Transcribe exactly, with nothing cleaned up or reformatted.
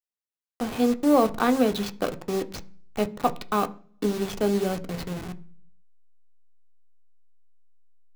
A handful of unregistered groups have popped up in recent years as well.